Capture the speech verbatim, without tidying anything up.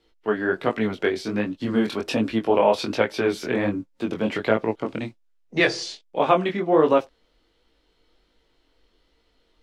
where your company was based, and then you moved with ten people to Austin, Texas, and did the venture capital company? Yes. Well, how many people were left